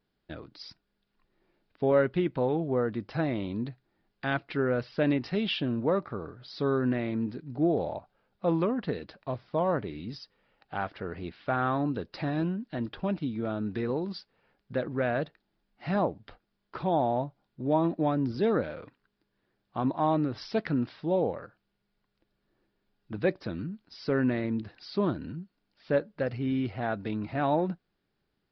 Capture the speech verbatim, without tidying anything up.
Notes. Four people were detained after a sanitation worker surnamed Guo alerted authorities after he found the ten and twenty yuan bills that read, "Help, call one one zero. I'm on the second floor." The victim, surnamed Sun, said that he had been held